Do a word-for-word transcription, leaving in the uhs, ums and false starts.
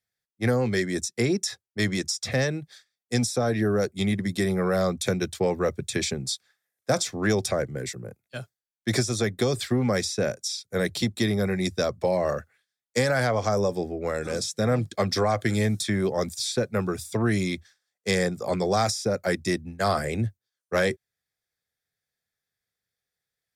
You know, maybe it's eight, maybe it's ten. Inside your rep, you need to be getting around ten to twelve repetitions. That's real-time measurement. Yeah. Because as I go through my sets and I keep getting underneath that bar and I have a high level of awareness, then I'm I'm dropping into on set number three, and on the last set I did nine, right?